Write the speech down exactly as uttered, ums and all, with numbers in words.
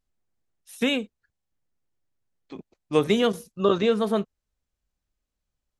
Sí, tú- los niños, los niños no son